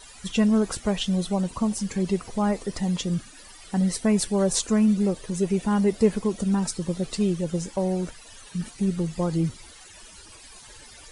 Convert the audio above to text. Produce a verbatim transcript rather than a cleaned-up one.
His general expression was one of concentrated, quiet attention, and his face wore a strained look, as if he found it difficult to master the fatigue of his old, enfeebled body.